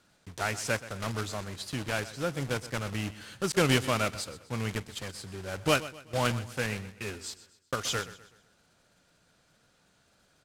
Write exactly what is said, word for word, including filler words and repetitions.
dissect the numbers on these two guys, because I think that's going to be that's going to be a fun episode when we get the chance to do that. But one thing is for certain.